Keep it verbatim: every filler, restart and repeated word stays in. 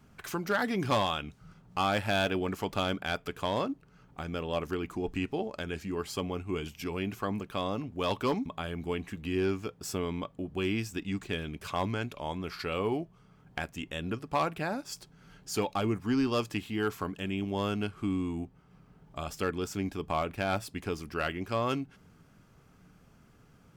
From Dragon Con. I had a wonderful time at the con. I met a lot of really cool people, and if you are someone who has joined from the con, welcome. I am going to give some ways that you can comment on the show at the end of the podcast. So I would really love to hear from anyone who uh, started listening to the podcast because of Dragon Con.